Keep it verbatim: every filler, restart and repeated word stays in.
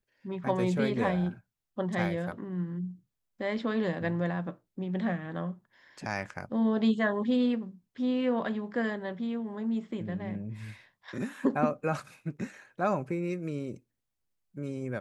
มีคน่าจะอมมูนิตี้ช่วยเหลือไทยคนไทยใช่ครับเยอะอืมจะได้ช่วยเหลือกันเวลาแบบมีปัญหาเนาะใช่ครับโอ้ดีจังพี่พี่อายุเกินนะพี่คงไม่มีสิทอืธิ์แล้วแหละ มแล้วแล้วแล้วของพี่นี่มีมีแบบ